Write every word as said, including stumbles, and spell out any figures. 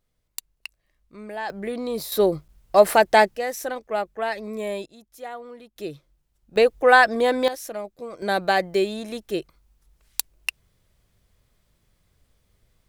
Mlabliniso ofatake sran kla-kla nye itiawun like bekula mia-mia sranku na badeyi like.